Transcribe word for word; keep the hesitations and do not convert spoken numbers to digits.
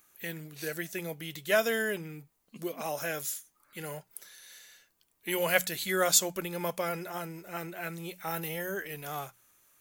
and everything will be together, and we'll, I'll have, you know, you won't have to hear us opening them up on, on, on, on the on air, and uh,